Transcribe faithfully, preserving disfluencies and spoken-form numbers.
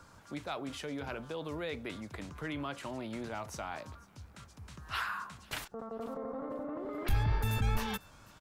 we thought we'd show you how to build a rig that you can pretty much only use outside.